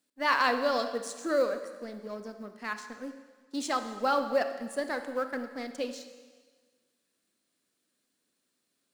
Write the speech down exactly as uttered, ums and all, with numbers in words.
"That I will, if it's true," exclaimed the old gentleman passionately. "He shall be well whipped and sent out to work on the plantation."